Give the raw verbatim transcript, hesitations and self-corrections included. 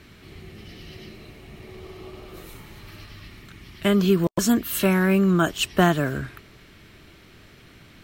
And he wasn't faring much better.